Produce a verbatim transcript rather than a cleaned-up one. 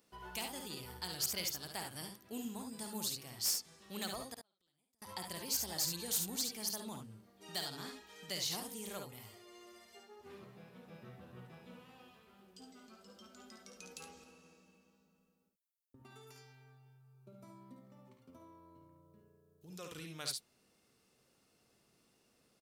Cada dia, a les tres de la tarda, un món de músiques. Una volta pel planeta a través de les millors músiques del món. De la mà de Jordi Roura. Un dels ritmes